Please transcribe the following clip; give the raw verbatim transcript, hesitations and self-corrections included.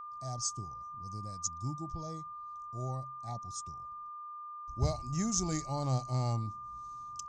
App Store, whether that's Google Play or Apple Store. Well, usually on a um,